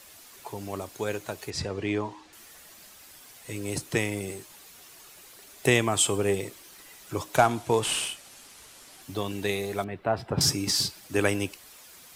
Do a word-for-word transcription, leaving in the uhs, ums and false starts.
como la puerta que se abrió en este tema sobre los campos donde la metástasis de la iniquidad